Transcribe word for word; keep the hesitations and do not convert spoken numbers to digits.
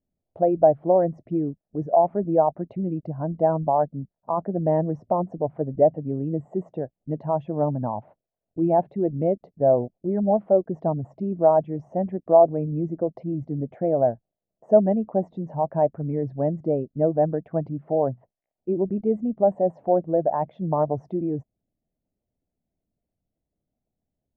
played by Florence Pugh, was offered the opportunity to hunt down Barton, aka the man responsible for the death of Yelena's sister, Natasha Romanoff. We have to admit, though, we are more focused on the Steve Rogers-centric Broadway musical teased in the trailer. So Many Questions Hawkeye premieres Wednesday, November twenty-fourth. It will be Disney Plus's fourth live-action Marvel Studios